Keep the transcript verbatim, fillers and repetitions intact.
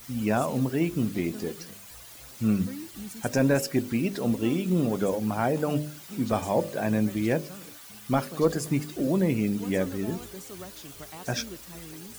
Ja, um Regen betet. Hm. Hat dann das Gebet um Regen oder um Heilung überhaupt einen Wert? Macht Gott es nicht ohnehin, wie er will?